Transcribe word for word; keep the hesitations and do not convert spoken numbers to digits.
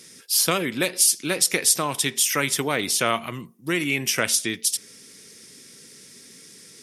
So let's let's get started straight away. So I'm really interested